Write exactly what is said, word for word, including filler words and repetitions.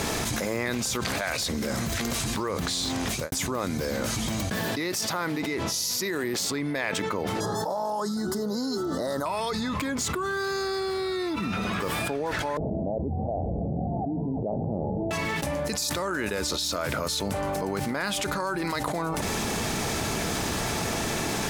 and surpassing them. Brooks, let's run there. It's time to get seriously magical. All you can eat and all you can scream! The four-part Magic Pack. It started as a side hustle, but with MasterCard in my corner,